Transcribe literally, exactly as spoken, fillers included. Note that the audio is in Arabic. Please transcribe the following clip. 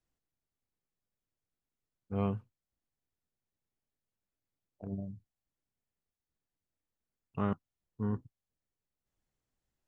اه. اه. اه. مم.